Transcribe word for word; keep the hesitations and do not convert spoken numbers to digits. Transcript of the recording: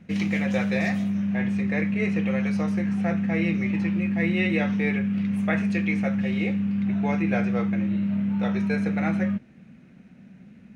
Editing करना चाहते हैं एडिटिंग करके इसे टोमेटो सॉस के साथ खाइए, मीठी चटनी खाइए या फिर स्पाइसी चटनी के साथ खाइए, बहुत ही लाजवाब बनेगी। तो आप इस तरह से बना सकते